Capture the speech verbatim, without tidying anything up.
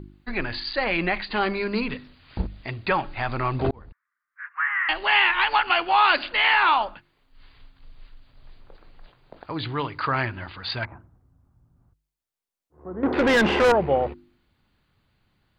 you're going to say next time you need it. And don't have it on board. I want my watch now! I was really crying there for a second. For these to be insurable,